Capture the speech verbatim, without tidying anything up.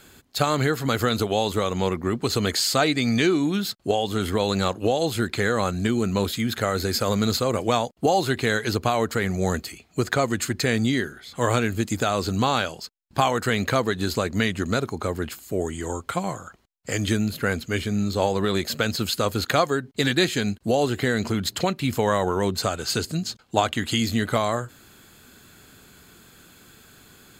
Tom here from my friends at Walser Automotive Group with some exciting news. Walser's rolling out Walser Care on new and most used cars they sell in Minnesota. Well, Walser Care is a powertrain warranty with coverage for ten years or one hundred fifty thousand miles. Powertrain coverage is like major medical coverage for your car. Engines, transmissions, all the really expensive stuff is covered. In addition, Walser Care includes twenty-four hour roadside assistance, lock your keys in your car,